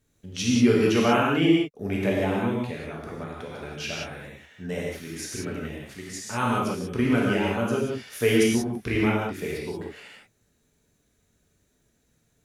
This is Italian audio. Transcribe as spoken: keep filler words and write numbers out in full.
Gio De Giovanni, un italiano che aveva provato a lanciare Netflix prima di Netflix, Amazon prima di Amazon, Facebook prima di Facebook.